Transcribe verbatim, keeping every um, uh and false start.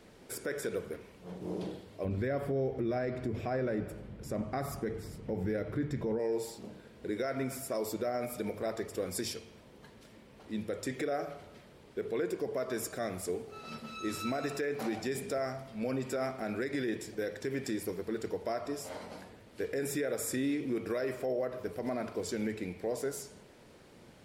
expected of them. I would therefore like to highlight some aspects of their critical roles regarding South Sudan's democratic transition. In particular, the Political Parties Council is mandated to register, monitor, and regulate the activities of the political parties. The N C R C will drive forward the permanent constitution-making process.